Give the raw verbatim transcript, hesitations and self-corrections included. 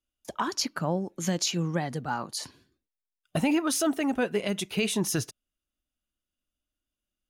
The article that you read about. I think it was something about the education system.